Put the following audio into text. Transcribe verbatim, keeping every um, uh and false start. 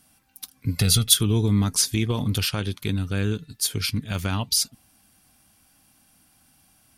Der Soziologe Max Weber unterscheidet generell zwischen Erwerbs-